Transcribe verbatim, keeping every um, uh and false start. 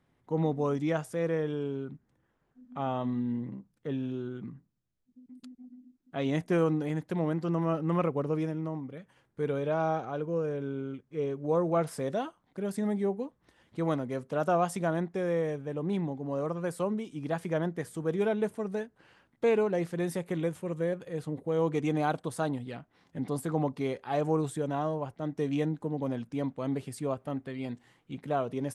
como podría ser el, am, el ahí en este, don- en este momento no me, no me recuerdo bien el nombre, pero era algo del eh, World War Z, creo si no me equivoco. Que bueno, que trata básicamente de, de lo mismo, como de hordas de zombies y gráficamente es superior al Left four Dead, pero la diferencia es que el Left four Dead es un juego que tiene hartos años ya. Entonces como que ha evolucionado bastante bien como con el tiempo, ha envejecido bastante bien. Y claro, tiene